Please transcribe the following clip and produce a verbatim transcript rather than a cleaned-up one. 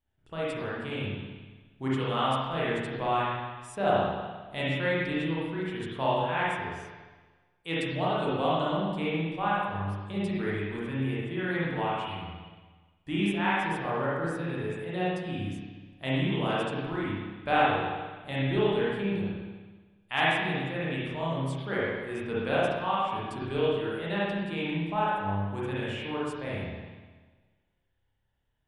PlayTorrent Game, which allows players to buy, sell, and trade digital creatures called Axis. It's one of the well-known gaming platforms integrated within the Ethereum blockchain. These Axis are represented as N F Ts and utilized to breed, battle, and build their kingdom. Axie Infinity Clone Script is the best option to build your N F T gaming platform within a short span.